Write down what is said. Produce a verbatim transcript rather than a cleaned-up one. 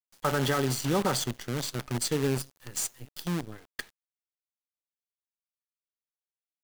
Patanjali's Yoga Sutras are considered as a key work.